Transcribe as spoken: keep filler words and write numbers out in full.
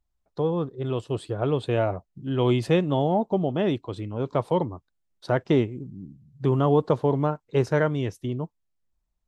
todo en lo social, o sea, lo hice no como médico, sino de otra forma. O sea que de una u otra forma ese era mi destino